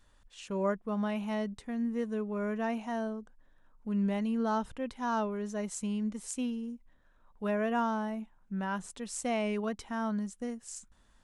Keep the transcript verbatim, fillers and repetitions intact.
Short while my head turned thitherward I held, when many lofter towers I seemed to see, whereat I, Master, say, what town is this?